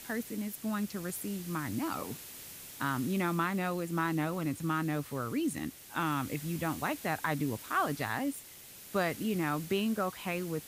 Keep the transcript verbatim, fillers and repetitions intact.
person is going to receive my no. Um, you know, my no is my no, and it's my no for a reason. Um, if you don't like that, I do apologize. But, you know, being okay with